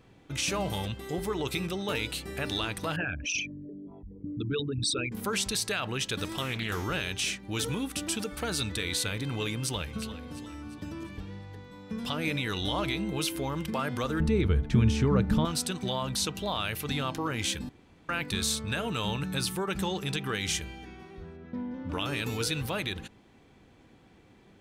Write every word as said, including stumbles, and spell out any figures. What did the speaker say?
show home overlooking the lake at Lac La Hache. The building site, first established at the Pioneer Ranch, was moved to the present-day site in Williams Lake. Pioneer Logging was formed by Brother David to ensure a constant log supply for the operation, practice now known as vertical integration. Brian was invited